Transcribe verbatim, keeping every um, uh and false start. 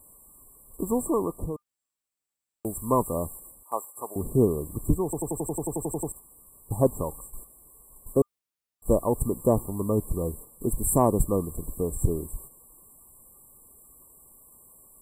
There's also a recurring mother has trouble hearing, which is also the hedgehogs. Their ultimate death on the motorway is the saddest moment of the first series.